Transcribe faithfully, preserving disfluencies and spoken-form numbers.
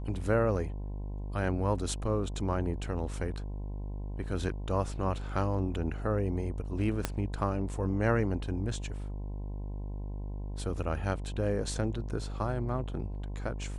And verily, I am well disposed to mine eternal fate, because it doth not hound and hurry me, but leaveth me time for merriment and mischief, so that I have today ascended this high mountain to catch